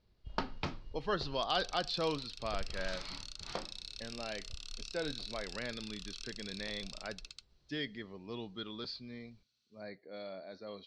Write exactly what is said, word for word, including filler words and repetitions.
Well, first of all, I, I chose this podcast, and like instead of just like randomly just picking a name, I did give a little bit of listening, like uh, as I was